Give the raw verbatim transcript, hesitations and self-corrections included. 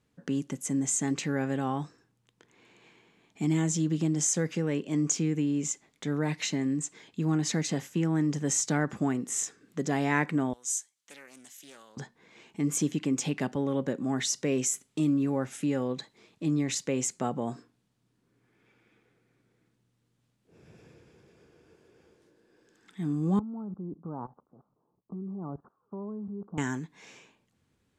beat that's in the center of it all. And as you begin to circulate into these directions, you want to start to feel into the star points, the diagonals that are in the field, and see if you can take up a little bit more space in your field, in your space bubble. And one more deep breath. Inhale as full as you can.